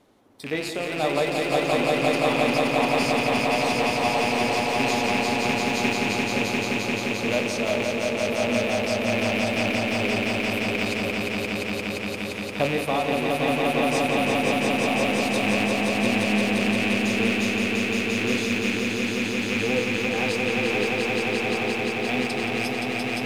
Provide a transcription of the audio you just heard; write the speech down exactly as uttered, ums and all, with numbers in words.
Today's sermon, I like to like like like like like Heavenly Father,